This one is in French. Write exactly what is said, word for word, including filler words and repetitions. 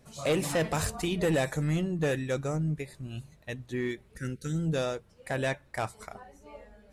Elle fait partie de la commune de Logon-Birny et du canton de Kalac-Kafra.